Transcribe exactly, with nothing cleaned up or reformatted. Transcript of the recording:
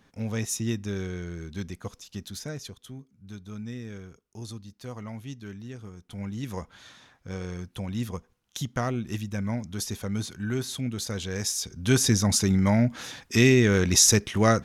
On va essayer de, de décortiquer tout ça et surtout de donner euh, aux auditeurs l'envie de lire ton livre, euh, ton livre qui parle évidemment de ces fameuses leçons de sagesse, de ces enseignements et euh, les sept lois